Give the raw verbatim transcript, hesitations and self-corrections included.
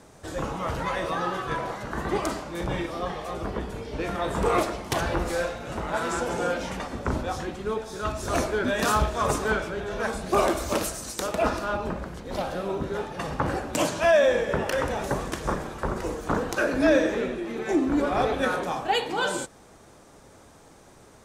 Nee, nee, leg maar uit de kijken. Ja, een beetje op, je dat, je dat terug. Nee, ja, vast terug, weet je weg. Dat gaat doen. Ja, heel goed. Hé, kijk eens. Nee, nee. Breek los!